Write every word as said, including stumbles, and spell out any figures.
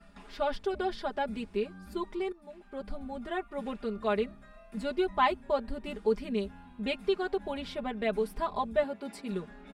ষষ্ঠদশ শতাব্দীতে সুক্লেনমুং প্রথম মুদ্রার প্রবর্তন করেন, যদিও পাইক পদ্ধতির অধীনে ব্যক্তিগত পরিষেবার ব্যবস্থা অব্যাহত ছিল।